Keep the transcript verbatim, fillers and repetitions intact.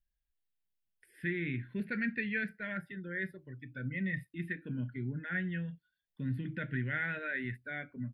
Sí, justamente yo estaba haciendo eso porque también es- hice como que un año consulta privada y estaba como